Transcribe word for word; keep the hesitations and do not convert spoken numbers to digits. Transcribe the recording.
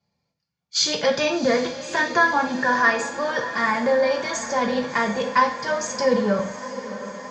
She attended Santa Monica High School and later studied at the Actors Studio.